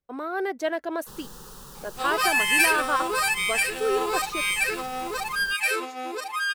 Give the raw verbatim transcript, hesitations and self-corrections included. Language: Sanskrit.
अपमानजनकमस्ति, तथा च महिलाः वस्तु इव पश्यति।